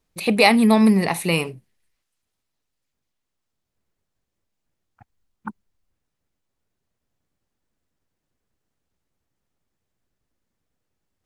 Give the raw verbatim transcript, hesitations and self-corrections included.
بتحبي انهي نوع من الافلام؟